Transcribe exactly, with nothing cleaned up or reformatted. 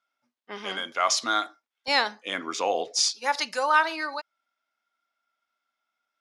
mm-hmm. and investment yeah. and results. You have to go out of your way.